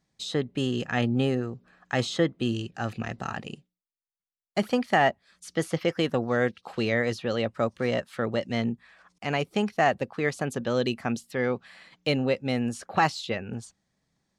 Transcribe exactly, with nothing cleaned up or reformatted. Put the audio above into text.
Should be, I knew I should be of my body. I think that specifically the word queer is really appropriate for Whitman. And I think that the queer sensibility comes through in Whitman's questions.